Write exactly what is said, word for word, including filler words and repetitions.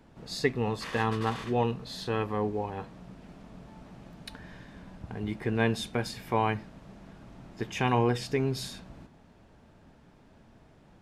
signals down that one servo wire, and you can then specify the channel listings